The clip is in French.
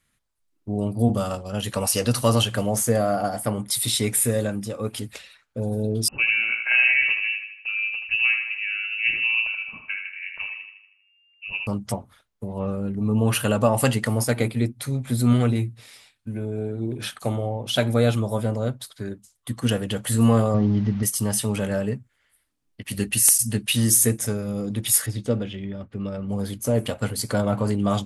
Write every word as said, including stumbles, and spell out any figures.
Où en gros, bah voilà, j'ai commencé il y a deux trois ans, j'ai commencé à, à faire mon petit fichier Excel, à me dire, ok, euh, dans de temps. Pour euh, le moment où je serai là-bas, en fait, j'ai commencé à calculer tout, plus ou moins les, le, comment chaque voyage me reviendrait, parce que du coup, j'avais déjà plus ou moins une idée de destination où j'allais aller. Et puis depuis, depuis cette, euh, depuis ce résultat, bah, j'ai eu un peu ma- mon résultat. Et puis après, je me suis quand même accordé une marge